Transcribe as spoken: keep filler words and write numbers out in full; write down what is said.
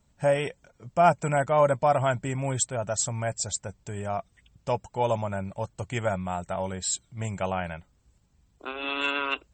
Hei, päättyneen kauden parhaimpia muistoja tässä on metsästetty ja top kolmonen Otto Kivenmäeltä olisi minkälainen? Mm,